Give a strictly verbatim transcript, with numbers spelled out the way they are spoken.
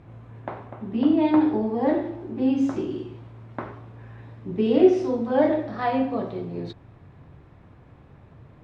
B N over B C. Base over hypotenuse.